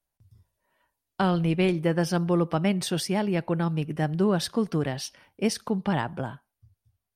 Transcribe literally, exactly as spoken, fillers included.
El nivell de desenvolupament social i econòmic d'ambdues cultures és comparable.